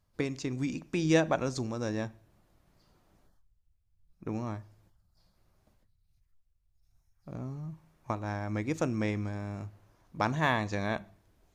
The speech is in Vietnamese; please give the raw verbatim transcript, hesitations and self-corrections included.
Pen trên Wii ích pê á, bạn đã dùng bao giờ chưa? Đúng rồi. Đó. Hoặc là mấy cái phần mềm mà bán hàng chẳng hạn.